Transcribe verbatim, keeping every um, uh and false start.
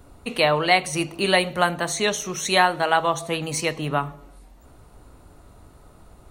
Expliqueu l'èxit i la implantació social de la vostra iniciativa.